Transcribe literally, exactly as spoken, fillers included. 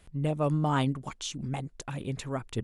"Never mind what you meant," I interrupted.